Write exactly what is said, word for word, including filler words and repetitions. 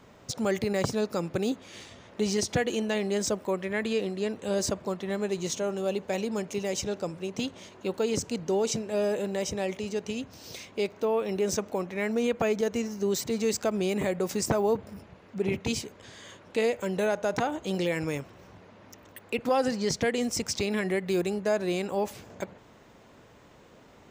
Multinational company registered in the Indian सब continent, ये Indian सब कॉन्टिनेंट में रजिस्टर्ड होने वाली पहली मल्टीनेशनल कंपनी थी, क्योंकि इसकी दो नेशनैलिटी जो थी, एक तो इंडियन सब कॉन्टिनेंट में ये पाई जाती थी, दूसरी जो इसका मेन हेड ऑफिस था वो ब्रिटिश के अंडर आता था इंग्लैंड में। It was registered in sixteen hundred during the rain of